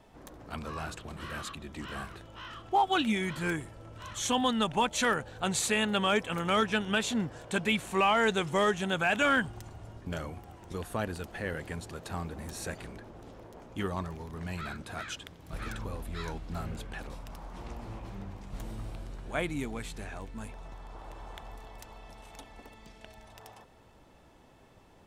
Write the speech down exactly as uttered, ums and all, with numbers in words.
I'm the last one who'd ask you to do that. What will you do? Summon the Butcher and send him out on an urgent mission to deflower the Virgin of Aedirn? No. We'll fight as a pair against Latond and his second. Your honor will remain untouched, like a twelve-year-old nun's petal. Why do you wish to help me?